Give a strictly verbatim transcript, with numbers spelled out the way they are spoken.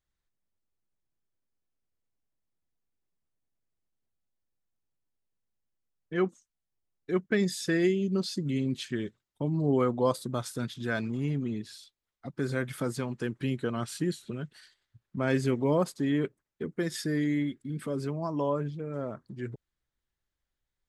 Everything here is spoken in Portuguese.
Eu, eu pensei no seguinte, como eu gosto bastante de animes, apesar de fazer um tempinho que eu não assisto, né? Mas eu gosto e eu pensei em fazer uma loja de